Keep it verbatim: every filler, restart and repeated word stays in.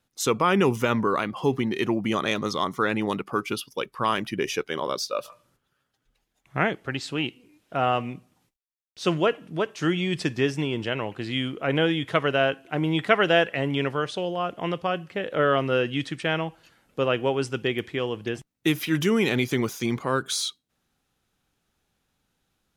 So by November, I'm hoping it will be on Amazon for anyone to purchase with like Prime, two-day shipping, all that stuff. All right, pretty sweet. Um, so what what drew you to Disney in general? Because you, I know you cover that. I mean, you cover that and Universal a lot on the podcast or on the YouTube channel. But like, what was the big appeal of Disney? If you're doing anything with theme parks,